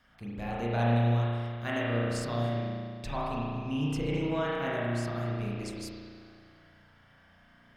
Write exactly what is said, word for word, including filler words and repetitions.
talking badly about anyone. I never saw him talking mean to anyone. I never saw him being disrespectful.